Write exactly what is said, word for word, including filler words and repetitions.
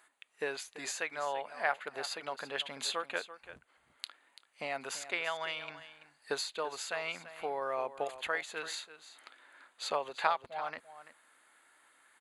is the signal after the signal conditioning circuit, and the scaling is still the same for uh, both traces. So the top one